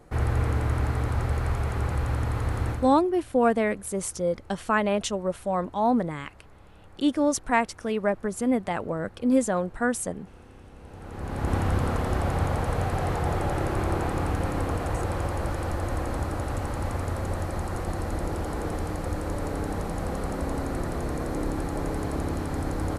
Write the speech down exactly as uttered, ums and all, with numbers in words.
Long before there existed a financial reform almanac, Eagles practically represented that work in his own person.